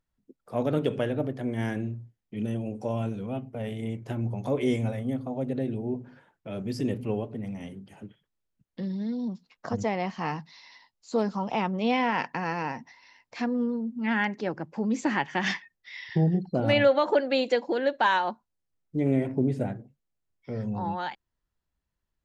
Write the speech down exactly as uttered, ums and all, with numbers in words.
เขาก็ต้องจบไปแล้วก็ไปทำงานอยู่ในองค์กรหรือว่าไปทำของเขาเองอะไรเงี้ยเขาก็จะได้รู้เอ่อ business flow ว่าเป็นยังไงครับอืมเข้าใจเลยค่ะส่วนของแอมเนี่ยอ่าทำงานเกี่ยวกับภูมิศาสตร์ค่ะ ภูมิศา ไม่สตร์รู้ว่าคุณบีจะคุ้นหรือเปล่ายังไงภูมิศาสตร์เอออ๋อ